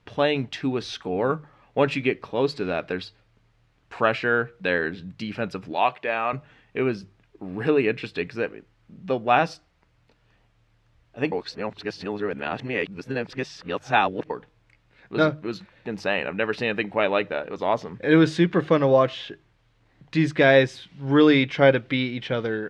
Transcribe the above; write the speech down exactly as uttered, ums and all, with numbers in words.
playing to a score. Once you get close to that, there's pressure, there's defensive lockdown. It was really interesting because I mean, the last, I think, you know, it was, no. it was insane. I've never seen anything quite like that. It was awesome. It was super fun to watch these guys really try to beat each other